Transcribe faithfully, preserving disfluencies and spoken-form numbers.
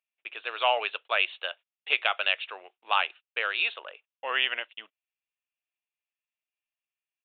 because there was always a place to pick up an extra life very easily. Or even if you